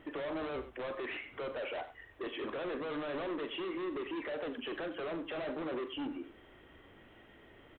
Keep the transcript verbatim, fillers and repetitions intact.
oamenilor poate fi tot așa. Deci, într-adevăr, noi luăm decizii, de fiecare dată încercăm să luăm cea mai bună decizie.